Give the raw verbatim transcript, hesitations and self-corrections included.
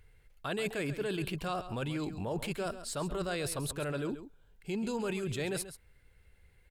అనేక ఇతర లిఖిత మరియు మౌఖిక సంప్రదాయ సంస్కరణలు హిందూ మరియు జైన